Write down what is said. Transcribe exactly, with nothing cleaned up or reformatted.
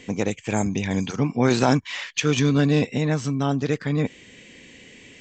gerektiren bir hani durum. O yüzden çocuğun hani en azından direkt hani